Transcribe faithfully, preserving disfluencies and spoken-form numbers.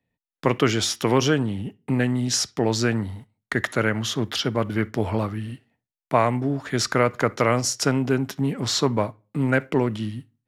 Protože stvoření není splození, ke kterému jsou třeba dvě pohlaví. Pán Bůh je zkrátka transcendentní osoba, neplodí,